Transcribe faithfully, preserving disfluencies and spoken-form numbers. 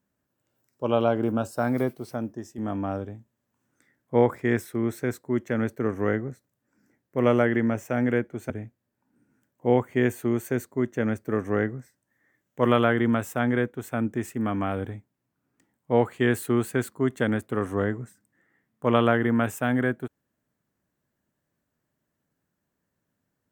por la lágrima sangre de tu Santísima Madre. Oh Jesús, escucha nuestros ruegos, por la lágrima sangre de tu sangre. Oh Jesús, escucha nuestros ruegos, por la lágrima sangre de tu Santísima Madre. Oh Jesús, escucha nuestros ruegos, por la lágrima sangre de tu